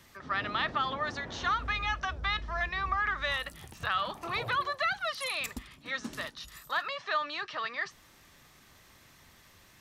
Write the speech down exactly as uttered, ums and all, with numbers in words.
A friend and my followers are chomping at the bit for a new murder vid, so we built a death machine. Here's the sitch. Let me film you killing your...